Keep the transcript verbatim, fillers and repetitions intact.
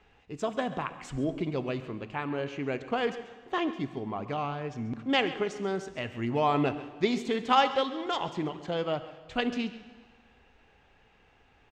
It's of their backs walking away from the camera. She wrote, quote, "Thank you for my guys. Merry Christmas, everyone." These two tied the knot in October twenty